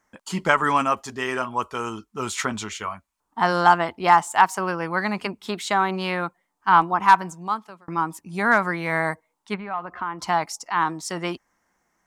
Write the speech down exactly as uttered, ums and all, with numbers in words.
keep everyone up to date on what those those trends are showing. I love it. Yes, absolutely. We're going to keep showing you um, what happens month over month, year over year, give you all the context um, so that